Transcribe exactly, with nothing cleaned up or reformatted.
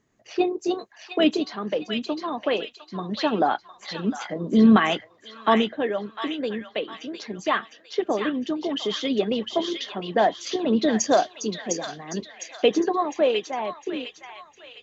天津为这场北京冬奥会蒙上了层层阴霾。奥密克戎兵临北京城下，是否令中共实施严厉封城的清零政策进退两难？北京冬奥会在闭